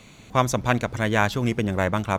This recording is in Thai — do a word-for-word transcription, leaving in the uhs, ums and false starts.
ความสัมพันธ์กับภรรยาช่วงนี้เป็นอย่างไรบ้างครับ